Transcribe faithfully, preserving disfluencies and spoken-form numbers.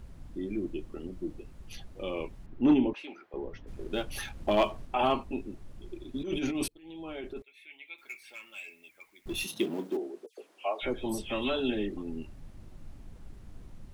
и люди, кроме Путина. Ну, не Максим же Калашников, да? А, а люди же воспринимают это все не как рациональную какую-то систему доводов, а как эмоциональный